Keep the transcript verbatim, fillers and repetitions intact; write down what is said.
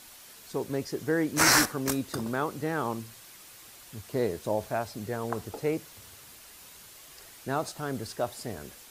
So it makes it very easy for me to mount down. Okay, it's all fastened down with the tape. Now it's time to scuff sand.